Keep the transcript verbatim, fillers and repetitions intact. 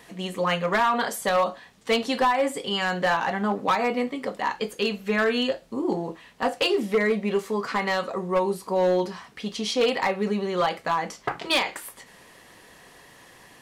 these lying around. So thank you guys, and uh, I don't know why I didn't think of that. It's a very, ooh, that's a very beautiful kind of rose gold peachy shade. I really, really like that. Next.